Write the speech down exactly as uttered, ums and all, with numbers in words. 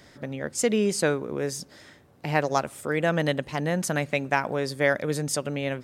in New York City, so it was, I had a lot of freedom and independence, and I think that was very, it was instilled in me in a